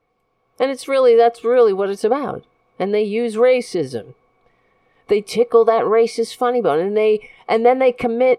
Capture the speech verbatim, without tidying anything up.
And it's really, that's really what it's about. And they use racism. They tickle that racist funny bone, and they, and then they commit